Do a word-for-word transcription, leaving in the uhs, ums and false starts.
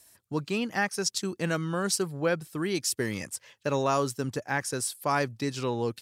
will gain access to an immersive Web three experience that allows them to access five digital locations